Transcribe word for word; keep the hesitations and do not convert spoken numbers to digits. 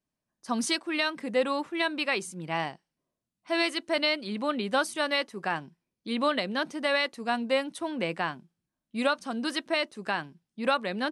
정식 훈련 그대로 훈련비가 있습니다. 해외 집회는 일본 리더 수련회 두 강, 일본 랩넌트 대회 두 강 등 총 네 강, 유럽 전도 집회 두 강, 유럽 랩넌트